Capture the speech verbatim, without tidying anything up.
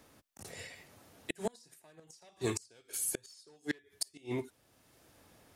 It was the final championship the Soviet team could win.